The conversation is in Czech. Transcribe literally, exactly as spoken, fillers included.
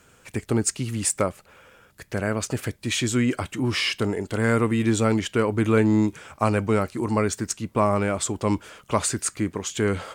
architektonických výstav, které vlastně fetišizují ať už ten interiérový design, když to je obydlení, anebo nějaký urbanistický plány a jsou tam klasicky prostě